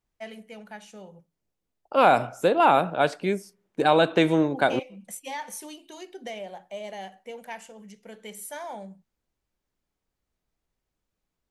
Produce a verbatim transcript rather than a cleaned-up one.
Ellen tem um cachorro? Ah, sei lá. Acho que ela teve um. ca- um- Porque se, é- se o intuito dela era ter um cachorro de proteção,